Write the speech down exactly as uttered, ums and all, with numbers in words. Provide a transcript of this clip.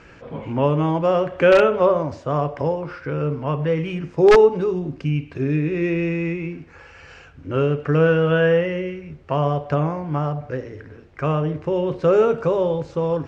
Mon embarquement s'approche, ma belle, il faut nous quitter. Ne pleurez pas tant, ma belle, car il faut se consoler.